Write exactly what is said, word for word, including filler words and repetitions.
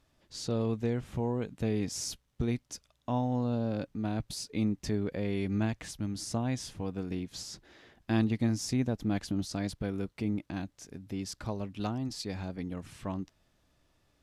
So therefore they split all uh, maps into a maximum size for the leaves. And you can see that maximum size by looking at these colored lines you have in your front.